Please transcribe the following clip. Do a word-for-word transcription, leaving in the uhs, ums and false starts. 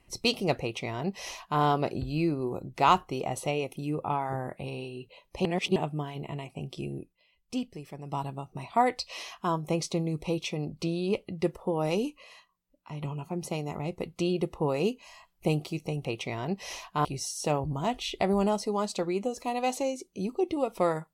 Speaking of Patreon, um, you got the essay if you are a patron of mine, and I thank you deeply from the bottom of my heart. Um, thanks to new patron D. DePoy. I don't know if I'm saying that right, but D. DePoy. Thank you, thank Patreon. Um, thank you so much. Everyone else who wants to read those kind of essays, you could do it for